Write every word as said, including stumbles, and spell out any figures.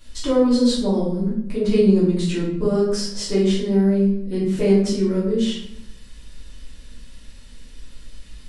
The store was a small one, containing a mixture of books, stationery, and fancy rubbish.